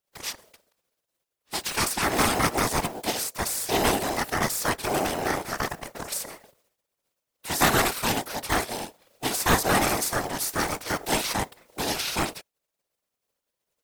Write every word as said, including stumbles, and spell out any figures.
اصلا نیامد نظر بیست تا سی میلیون نفر از ساکنین این منطقه رو بپرسه. تو زمان خیلی کوتاهی این سازمان انسان دوستانه تبدیل شد به یک شرکت